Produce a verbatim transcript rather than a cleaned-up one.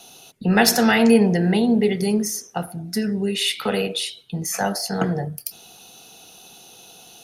He masterminded the main buildings of Dulwich College in south London.